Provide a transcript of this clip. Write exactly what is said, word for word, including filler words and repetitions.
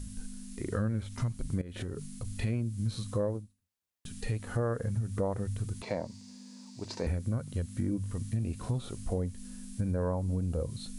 The earnest trumpet major obtained Missus Garland to take her and her daughter to the camp, which they had not yet viewed from any closer point than their own windows.